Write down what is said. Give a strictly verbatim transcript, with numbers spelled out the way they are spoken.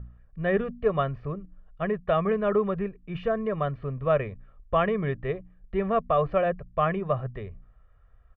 नैऋत्य मान्सून आणि तामिळनाडूमधील ईशान्य मान्सूनद्वारे पाणी मिळते तेव्हा पावसाळ्यात पाणी वाहते.